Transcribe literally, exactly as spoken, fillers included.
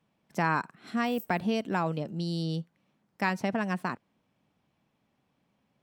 จะให้ประเทศเราเนี่ยมีการใช้พลังงานสะอาด